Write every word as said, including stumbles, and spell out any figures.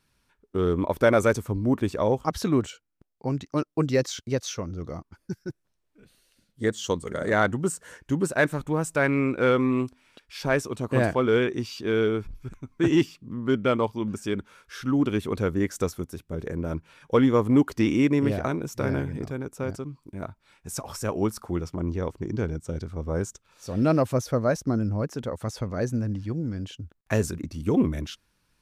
Ähm, auf deiner Seite vermutlich auch. Absolut. Und, und, und jetzt, jetzt schon sogar. Jetzt schon sogar. Ja, du bist, du bist einfach, du hast deinen ähm, Scheiß unter Kontrolle. Ja. Ich, äh, ich bin da noch so ein bisschen schludrig unterwegs. Das wird sich bald ändern. oliver vnuk punkt de nehme ich ja. an, ist deine ja, genau. Internetseite. Ja. ja. Ist auch sehr oldschool, dass man hier auf eine Internetseite verweist. Sondern auf was verweist man denn heutzutage? Auf was verweisen denn die jungen Menschen? Also die, die jungen Menschen.